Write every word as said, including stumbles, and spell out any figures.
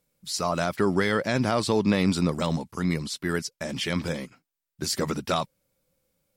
Sought after, rare, and household names in the realm of premium spirits and champagne. Discover the top